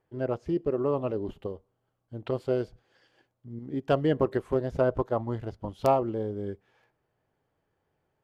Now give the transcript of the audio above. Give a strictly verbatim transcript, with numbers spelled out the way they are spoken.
primero así, pero luego no le gustó. Entonces, mm, y también porque fue en esa época muy responsable de,